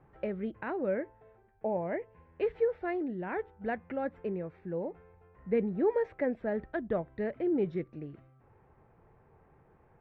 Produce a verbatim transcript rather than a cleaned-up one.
every hour, or if you find large blood clots in your flow, then you must consult a doctor immediately.